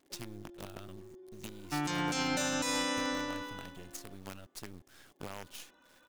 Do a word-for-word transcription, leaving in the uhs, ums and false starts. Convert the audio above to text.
to um, the strawberry farm like my wife and I did. So we went up to Welch